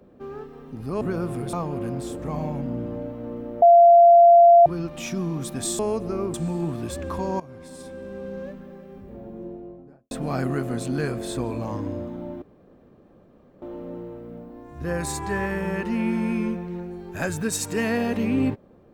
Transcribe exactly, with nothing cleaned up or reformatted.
The river's loud and strong. We'll choose the, the smoothest course. That's why rivers live so long. They're steady as the steady